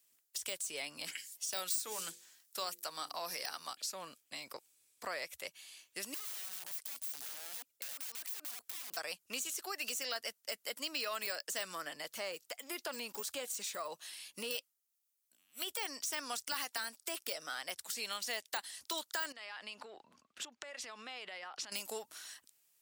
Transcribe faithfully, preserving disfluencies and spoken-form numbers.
Sketsijengi. Se on sun tuottama, ohjaama, sun niinku projekti. Jos nimi on Sketsijengi, niin sitten se kuitenkin sillä, että et, et, et nimi on jo semmoinen, että hei, t- nyt on niinku sketsishow, niin miten semmoista lähdetään tekemään, että kun siinä on se, että tuu tänne ja niinku, sun perse on meidän ja sä niinku